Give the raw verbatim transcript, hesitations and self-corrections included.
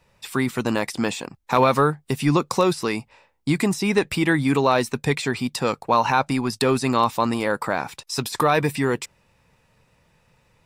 free for the next mission. However, if you look closely, you can see that Peter utilized the picture he took while Happy was dozing off on the aircraft. Subscribe if you're a